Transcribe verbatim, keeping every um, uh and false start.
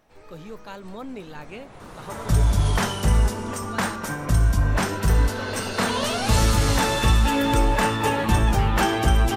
कहियो काल मन नहीं लागे तो हम